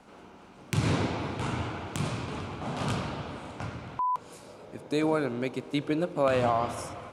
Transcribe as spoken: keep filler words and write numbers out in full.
If they want to make it deep in the playoffs,